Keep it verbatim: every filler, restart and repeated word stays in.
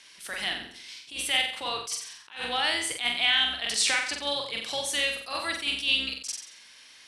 for him. He said, quote, "I was and am a distractible, impulsive, overthinking,